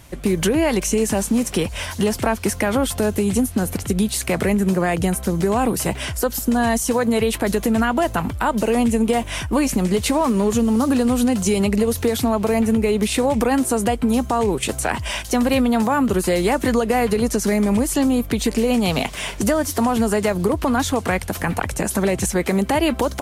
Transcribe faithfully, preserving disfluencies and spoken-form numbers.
пи джи Алексей Сосницкий. Для справки скажу, что это единственное стратегическое брендинговое агентство в Беларуси. Собственно, сегодня речь пойдет именно об этом, о брендинге. Выясним, для чего он нужен, много ли нужно денег для успешного брендинга и без чего бренд создать не получится. Тем временем вам, друзья, я предлагаю делиться своими мыслями и впечатлениями. Сделать это можно, зайдя в группу нашего проекта ВКонтакте. Оставляйте свои комментарии под